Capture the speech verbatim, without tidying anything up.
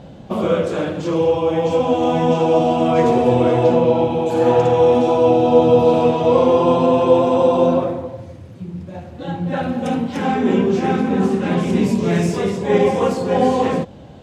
Comfort and joy, joy, joy, joy. In Bethlehem, the carriage, Jesus, blessed babe was born.